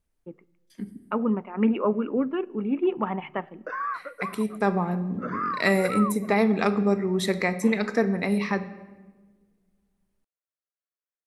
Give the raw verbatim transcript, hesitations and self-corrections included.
حياتك. اول ما تعملي اول اوردر قولي لي وهنحتفل. اكيد طبعا. آه، انتي الداعم الاكبر وشجعتيني اكتر من اي حد.